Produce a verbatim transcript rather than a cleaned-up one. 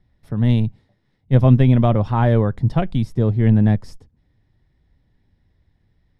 for me. If I'm thinking about Ohio or Kentucky still here in the next